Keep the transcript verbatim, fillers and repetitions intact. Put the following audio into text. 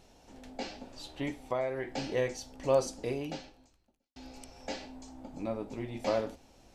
Street Fighter E X Plus A. Another three D fighter.